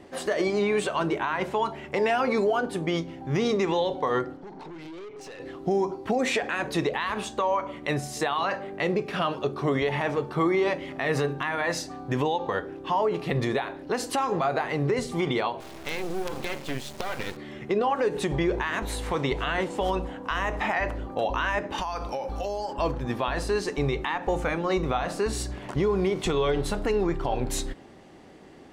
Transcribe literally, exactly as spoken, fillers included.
that you use on the iPhone, and now you want to be the developer who creates it, who push your app to the App Store and sell it and become a career, have a career as an iOS developer. How you can do that? Let's talk about that in this video, and we will get you started. In order to build apps for the iPhone, iPad, or iPod, or all of the devices in the Apple family devices, you need to learn something we call